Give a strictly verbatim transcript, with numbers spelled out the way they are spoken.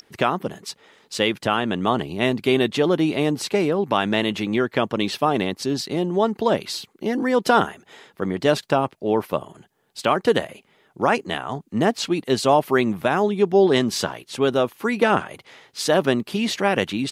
confidence. Save time and money and gain agility and scale by managing your company's finances in one place, in real time, from your desktop or phone. Start today. Right now, NetSuite is offering valuable insights with a free guide, seven key strategies